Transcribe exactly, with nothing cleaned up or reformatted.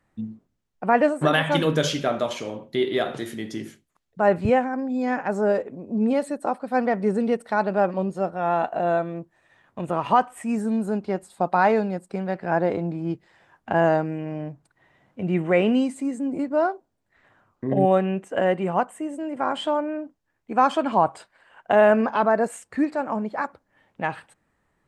Weil das ist Man merkt den Unterschied dann doch schon. De ja, definitiv. Weil wir haben hier, also mir ist jetzt aufgefallen, wir, wir sind jetzt gerade bei unserer, ähm, unserer Hot Season sind jetzt vorbei und jetzt gehen wir gerade in die, ähm, in die Rainy Season über. Mhm. Und äh, die Hot Season, die war schon, die war schon hot. Ähm, aber das kühlt dann auch nicht ab nachts.